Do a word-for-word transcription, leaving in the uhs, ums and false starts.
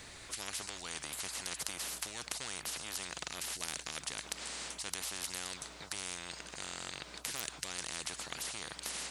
flexible way that you can connect these four points using a flat object. So this is now being um, cut by an edge across here.